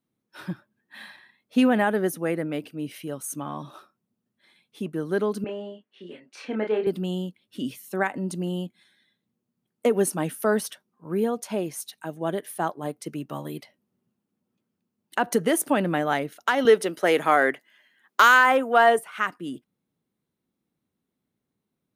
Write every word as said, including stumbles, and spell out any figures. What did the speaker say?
He went out of his way to make me feel small. He belittled me, he intimidated me, he threatened me. It was my first real taste of what it felt like to be bullied. Up to this point in my life, I lived and played hard. I was happy.